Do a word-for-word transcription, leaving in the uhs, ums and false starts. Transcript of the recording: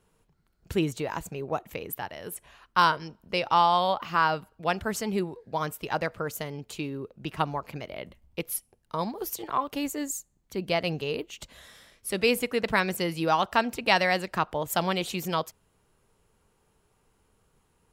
please do ask me what phase that is. Um, they all have one person who wants the other person to become more committed. It's almost in all cases to get engaged. So basically the premise is you all come together as a couple. Someone issues an ultimatum.